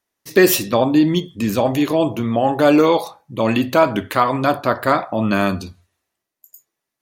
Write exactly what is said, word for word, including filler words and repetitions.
Cette espèce est endémique des environs de Mangalore dans l'État de Karnataka en Inde.